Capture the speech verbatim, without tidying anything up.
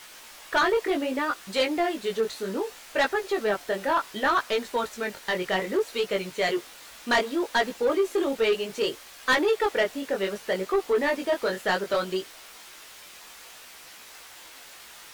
కాలక్రమేణా జెండాయ్ జుజుట్సును ప్రపంచవ్యాప్తంగా law enforcement అధికారులు స్వీకరించారు మరియు అది పోలీసులు ఉపయోగించే అనేక ప్రతీక వ్యవస్థలకు పునాదిగా కొనసాగుతోంది.